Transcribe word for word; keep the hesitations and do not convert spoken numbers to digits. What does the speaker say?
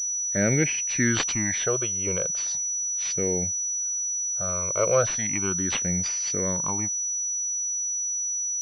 And I'm going to choose to show the units. So uh, I don't want to see either of these things, so I'll, I'll leave